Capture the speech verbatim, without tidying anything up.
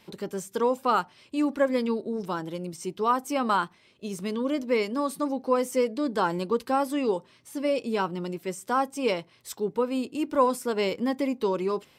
od katastrofa i upravljanju u vanrednim situacijama, izmjenu uredbe na osnovu koje se do daljnjeg otkazuju sve javne manifestacije, skupovi i proslave na teritoriju